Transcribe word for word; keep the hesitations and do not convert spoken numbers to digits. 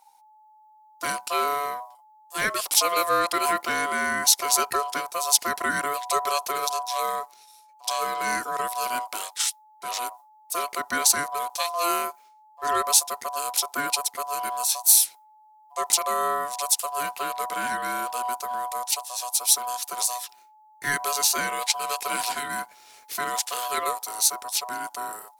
Díky. Já bych převlevuju tady playlist, každý content a zase projdu to bratr z něčeho. Daily úrovně Rampage. Takže celkem padesát minut týdně. Můžeme se to klidně přetáčet klidně na měsíc. Dopředu vždycky nějaké dobré hry, dejme tomu do tři tisíce v silných trzích. I bez se ročné materiály, firmy v těch nebylo, ty se potřebují to